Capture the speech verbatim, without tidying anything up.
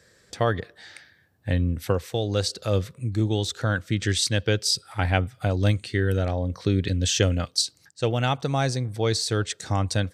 target. And for a full list of Google's current feature snippets, I have a link here that I'll include in the show notes. So when optimizing voice search content